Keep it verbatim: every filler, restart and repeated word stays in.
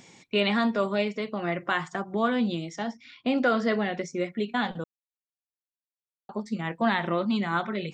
tienes antojo es de comer pastas boloñesas, entonces, bueno, te sigo explicando. Cocinar con arroz ni nada por el